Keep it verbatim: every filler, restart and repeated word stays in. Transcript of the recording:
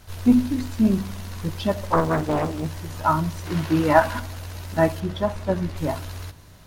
Victor seemed to chat over there with his arms in the air, like he just doesn't care.